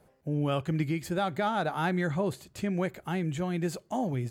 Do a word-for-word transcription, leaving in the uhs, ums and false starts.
Welcome to Geeks Without God. I'm your host, Tim Wick. I am joined as always